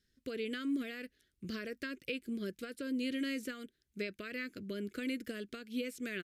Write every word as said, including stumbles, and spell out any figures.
परिणाम म्हळ्यार भारतांत एक म्हत्वाचो निर्णय जावन वेपाऱ्यांक बंदखणींत घालपाक येस मेळ्ळां.